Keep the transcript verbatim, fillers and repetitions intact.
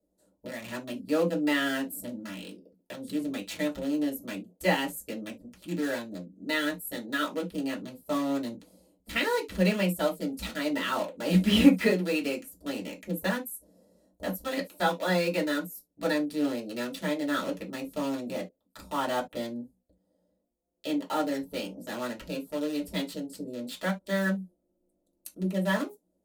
where I have my yoga mats and my, I was using my trampoline as my desk and my computer on the mats and not looking at my phone, and kind of like putting myself in timeout might be a good way to explain it, because that's, that's what it felt like, and that's what I'm doing. You know, I'm trying to not look at my phone and get caught up in, in other things. I want to pay fully attention to the instructor, because I don't